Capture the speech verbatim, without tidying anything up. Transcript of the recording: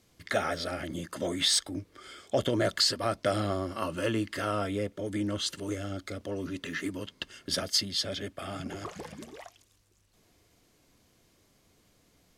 Kázání k vojsku, o tom, jak svatá a veliká je povinnost vojáka položit život za císaře pána.